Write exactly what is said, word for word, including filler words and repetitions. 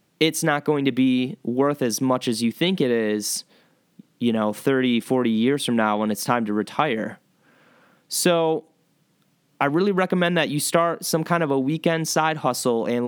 it's not going to be worth as much as you think it is, you know, thirty, forty years from now when it's time to retire. So I really recommend that you start some kind of a weekend side hustle and